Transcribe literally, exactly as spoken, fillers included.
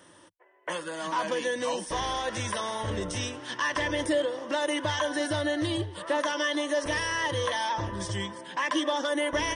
I put the new four G's on the G. I tap into the bloody bottoms is underneath. Cause all my niggas got it out the streets. I keep a hundred racks.